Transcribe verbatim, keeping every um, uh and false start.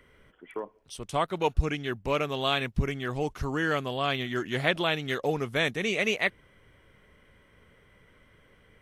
For sure. So talk about putting your butt on the line and putting your whole career on the line. You're, you're headlining your own event. Any any